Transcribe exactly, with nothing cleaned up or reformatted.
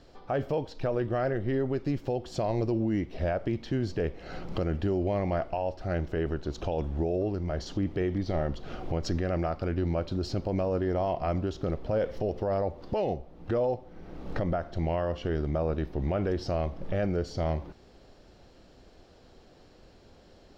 Hi folks, Kelly Griner here with the folk song of the week. Happy Tuesday. I'm going to do one of my all-time favorites. It's called Roll in My Sweet Baby's Arms. Once again, I'm not going to do much of the simple melody at all. I'm just going to play it full throttle. Boom, go. Come back tomorrow, show you the melody for Monday's song and this song.